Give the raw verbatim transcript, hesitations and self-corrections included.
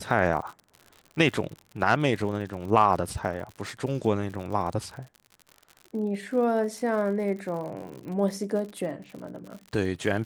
菜呀，那种南美洲的那种辣的菜呀，不是中国的那种辣的菜。你说像那种墨西哥卷什么的吗？对，卷